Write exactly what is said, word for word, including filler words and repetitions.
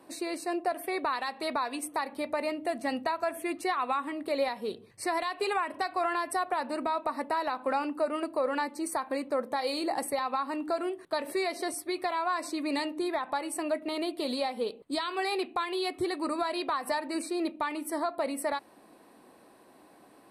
Association तर्फे बारा ते बावीस तारखेपर्यंत जनता कर्फ्यूचे आवाहन केले आहे। शहरातील वाढता कोरोनाचा प्रादुर्भाव पाहता लॉकडाऊन करून कोरोनाची साखळी तोडता येईल असे आवाहन करून कर्फ्यू यशस्वी करावा अशी विनंती व्यापारी संघटनेने केली आहे। यामुळे निप्पाणी येथील गुरुवारी बाजार दिवशी निप्पाणीसह परिसरात